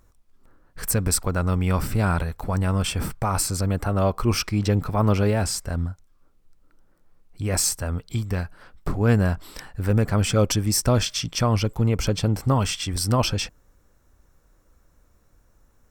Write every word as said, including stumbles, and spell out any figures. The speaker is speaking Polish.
Chcę, by składano mi ofiary, kłaniano się w pas, zamiatano okruszki i dziękowano, że jestem. Jestem, idę, płynę, wymykam się oczywistości, ciążę ku nieprzeciętności, wznoszę się.